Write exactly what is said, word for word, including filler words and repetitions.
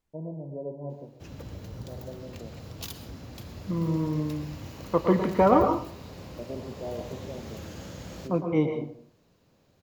¿Cómo murió de muerte? Normalmente. Mm, ¿papel picado? Papel picado, exactamente. Ok.